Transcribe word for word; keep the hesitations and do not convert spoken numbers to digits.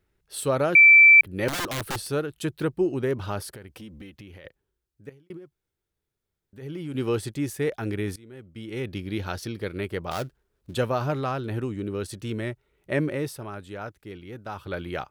स्वरा naval officer चित्रपु Uday Bhaskar की बेटी है। दिल्ली में दिल्ली यूनिवर्सिटी से अंग्रेज़ी में बी ए डिग्री हासिल करने के बाद जवाहर लाल नेहरू यूनिवर्सिटी में एम ए समाजियात के लिए दाखिला लिया।